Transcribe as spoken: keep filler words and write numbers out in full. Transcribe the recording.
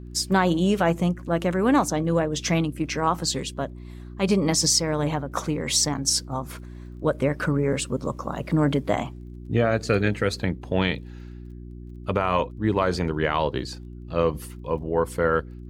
was naive, I think, like everyone else. I knew I was training future officers, but I didn't necessarily have a clear sense of what their careers would look like, nor did they. Yeah, it's an interesting point about realizing the realities of, of warfare.